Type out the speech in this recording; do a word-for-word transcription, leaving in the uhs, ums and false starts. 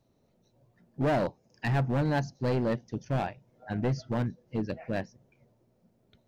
Well, I have one last play left to try, and this one is a classic.